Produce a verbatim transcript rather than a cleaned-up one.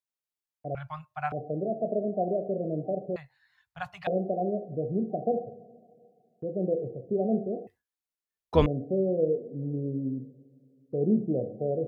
Para, para responder a esta pregunta habría que remontarse prácticamente al año dos mil catorce, que es donde efectivamente comencé mi periplo por